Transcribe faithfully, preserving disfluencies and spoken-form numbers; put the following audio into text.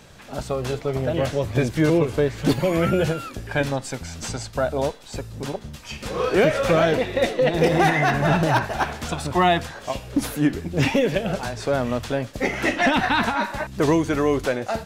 I saw just looking at this beautiful face. Cannot subscribe. Subscribe. Oh, I swear I'm not playing. The rules are the rules, Dennis.